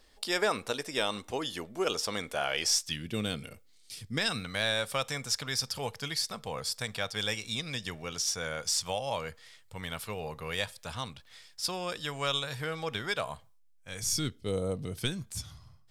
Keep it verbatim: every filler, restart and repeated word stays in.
Och jag väntar lite grann på Joel som inte är i studion ännu. Men för att det inte ska bli så tråkigt att lyssna på det så tänker jag att vi lägger in Joels svar på mina frågor i efterhand. Så Joel, hur mår du idag? Superfint.